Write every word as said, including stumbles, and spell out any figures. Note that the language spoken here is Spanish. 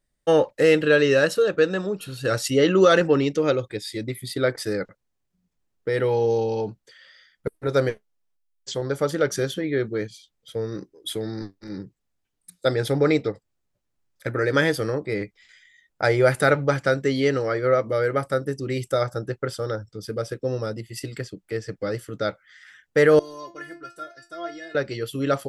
No, en realidad eso depende mucho. O sea, sí hay lugares bonitos a los que sí es difícil acceder, pero, pero también son de fácil acceso y que pues son, son, también son bonitos. El problema es eso, ¿no? Que ahí va a estar bastante lleno, ahí va, va a haber bastantes turistas, bastantes personas, entonces va a ser como más difícil que, su- que se pueda disfrutar. Pero, por ejemplo, esta, esta bahía de la que yo subí la foto,